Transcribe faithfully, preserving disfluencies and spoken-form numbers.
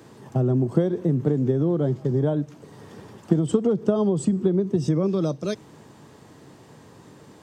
a la mujer emprendedora en general, que nosotros estábamos simplemente llevando a la práctica